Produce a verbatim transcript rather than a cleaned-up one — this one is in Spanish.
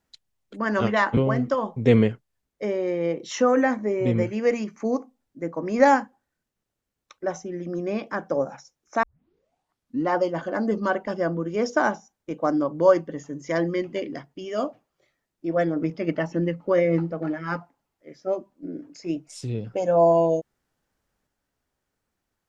Bueno, mira, No, cuento, dime, eh, yo las de dime. delivery food, de comida, las eliminé a todas. La de las grandes marcas de hamburguesas, que cuando voy presencialmente las pido, y bueno, viste que te hacen descuento con la app, eso mm, sí, Sí. pero